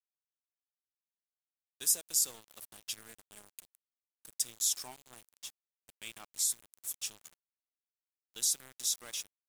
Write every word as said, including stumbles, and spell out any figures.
This episode of Nigerian American contains strong language that may not be suitable for children. Listener discretion